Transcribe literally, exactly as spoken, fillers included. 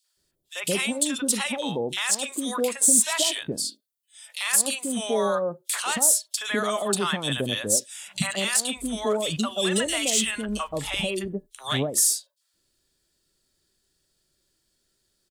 They, they came, came to the, to the table, table asking, asking for concessions, concessions asking, asking for cuts, cuts to their, to their overtime, overtime benefits, benefits, and, and asking, asking for the, the elimination, elimination of paid breaks. breaks.